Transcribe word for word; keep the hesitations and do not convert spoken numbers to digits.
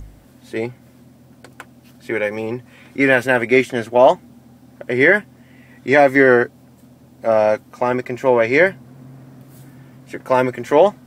See? See what I mean? Even has navigation as well. Right here. You have your uh, climate control right here. It's your climate control.